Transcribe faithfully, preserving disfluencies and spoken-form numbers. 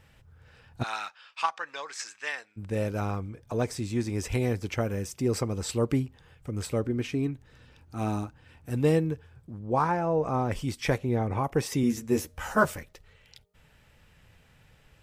Uh, Hopper notices then that um, Alexei's using his hands to try to steal some of the Slurpee from the Slurpee machine. Uh, and then while uh, he's checking out, Hopper sees this perfect